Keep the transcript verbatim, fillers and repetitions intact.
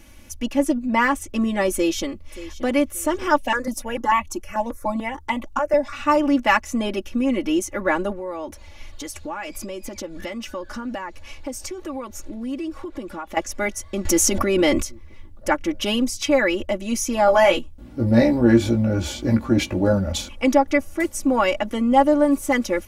It's because of mass immunization, but it's somehow found its way back to California and other highly vaccinated communities around the world. Just why it's made such a vengeful comeback has two of the world's leading whooping cough experts in disagreement. Doctor James Cherry of U C L A. The main reason is increased awareness. And Doctor Frits Moy of the Netherlands Center